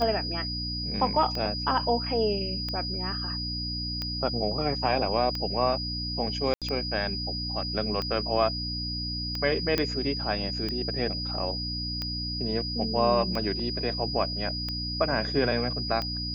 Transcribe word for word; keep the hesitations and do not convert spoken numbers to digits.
อะไรแบบเนี้ยอืเขามก็ใช่อ่าโอเคแบบเนี้ยค่ะแต่ผมก็คล้ายๆแหละว่าผมก็คงช่วยช่วยแฟนผมผ่อนเรื่องรถด้วยเพราะว่าไม่ไม่ได้ซื้อที่ไทยไงซื้อที่ประเทศของเขาทีนี้อืผมก็มาอยู่ที่มประเทศเขาบ่อยเงี้ยปัญหาคืออะไรรู้ไหมคุณตั๊ก